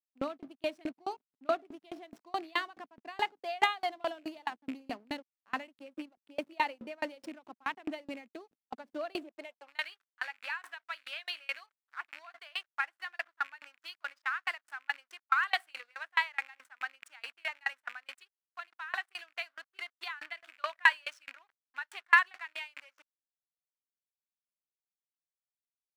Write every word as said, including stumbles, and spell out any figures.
నోటిఫికేషన్‌కు నోటిఫికేషన్స్‌కు నియామక పత్రాలకు తేడా అనుభవం ఇయ్యాల అసెంబ్లీలో ఉన్నారు. ఆల్రెడీ కేసీ కేసీఆర్ ఎద్దేవా చేసిండ్రు. ఒక పాఠం చదివినట్టు, ఒక స్టోరీ చెప్పినట్టు ఉన్నది. అలా గ్యాస్ తప్ప ఏమీ లేదు. అటు పోతే పరిశ్రమలకు సంబంధించి, కొన్ని శాఖలకు సంబంధించి పాలసీలు, వ్యవసాయ రంగానికి సంబంధించి, ఐటీ రంగానికి సంబంధించి కొన్ని పాలసీలు ఉంటాయి. వృత్తిరీత్యా అందరికీ దోకా చేసిండ్రు. మత్స్యకారులకు అన్యాయం చేసిండ్రు.